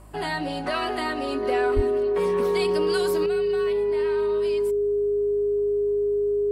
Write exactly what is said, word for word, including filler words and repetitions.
Let me, don't let me down. I think I'm losing my mind now. It's